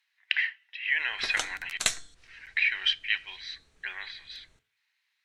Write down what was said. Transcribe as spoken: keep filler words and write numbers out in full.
Do you know someone here who cures people's illnesses?